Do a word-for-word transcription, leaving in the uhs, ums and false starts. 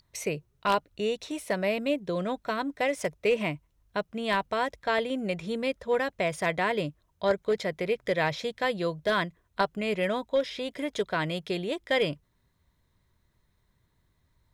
से आप एक ही समय में दोनों काम कर सकते हैं, अपनी आपातकालीन निधि में थोड़ा पैसा डालें और कुछ अतिरिक्त राशि का योगदान अपने ऋणों को शीघ्र चुकाने के लिए करें।